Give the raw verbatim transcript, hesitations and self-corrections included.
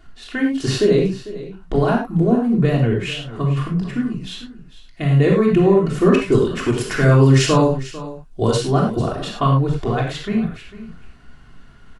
Strange to say, black mourning banners hung from the trees, and every door in the first village which the travelers saw was likewise hung with black streamers.